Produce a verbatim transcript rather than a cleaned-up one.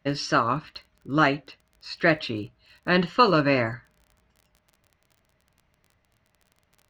is soft, light, stretchy, and full of air.